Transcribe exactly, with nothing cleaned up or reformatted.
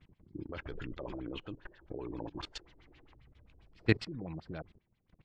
başka türlü davranıyorsun. O uygun olmaz. Sessiz mi olması lazım?